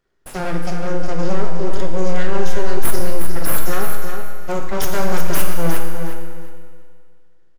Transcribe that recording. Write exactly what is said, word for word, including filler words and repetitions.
L'article anterior contribuirà al finançament fiscal del cos del mateix col·lectiu.